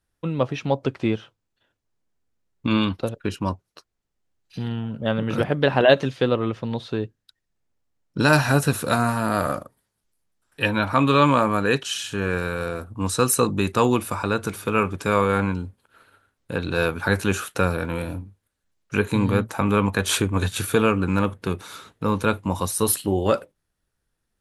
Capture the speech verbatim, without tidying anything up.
يكون مفيش مط كتير. امم طيب. مفيش مط. مم، يعني مش بحب الحلقات الفيلر اللي في النص دي. لا هاتف آه يعني الحمد لله ما, ما لقيتش آه مسلسل بيطول في حالات الفيلر بتاعه يعني ال... ال... بالحاجات اللي شفتها يعني. بريكنج باد مم. الحمد لله ما كانتش ما كانتش فيلر، لان انا كنت زي ما قلت لك مخصص له وقت